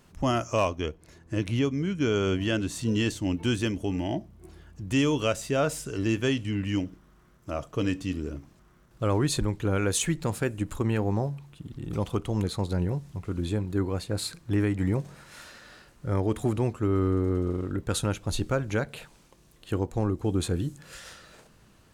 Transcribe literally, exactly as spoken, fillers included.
point org. Guillaume Mugue vient de signer son deuxième roman, Deo Gracias, l'éveil du lion. Alors, qu'en est-il ? Alors oui, c'est donc la, la suite en fait du premier roman, qui est L'Entretombe, naissance d'un lion, donc le deuxième, Deo Gracias, l'éveil du lion. Euh, on retrouve donc le, le personnage principal, Jack, qui reprend le cours de sa vie.